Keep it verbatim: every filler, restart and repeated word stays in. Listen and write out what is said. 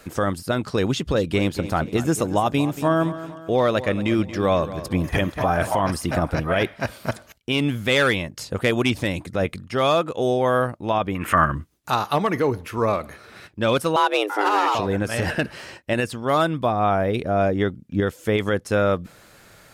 firms. It's unclear. We should play a game sometime. Is this a lobbying firm or like a new drug that's being pimped by a pharmacy company, right? Invariant. Okay, what do you think? Like drug or lobbying firm? Uh, I'm going to go with drug. No, it's a lobbying firm, actually, oh, and, it's, and it's run by uh, your your favorite uh,